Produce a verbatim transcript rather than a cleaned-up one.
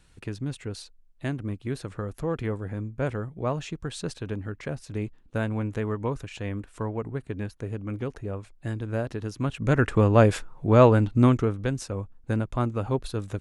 like his mistress, and make use of her authority over him better while she persisted in her chastity than when they were both ashamed for what wickedness they had been guilty of, and that it is much better to a life, well and known to have been so, than upon the hopes of the